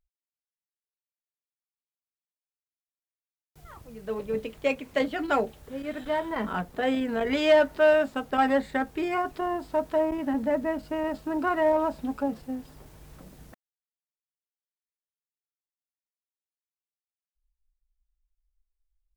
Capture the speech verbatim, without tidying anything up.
Daugiau tik tiek tai žinau. Tai ir gana. Ateina lietus, atvarėšia pietus, ateina debesis, nugarėlas nukasės.